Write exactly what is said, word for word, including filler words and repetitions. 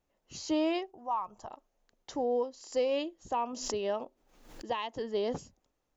She wanted to say something like this.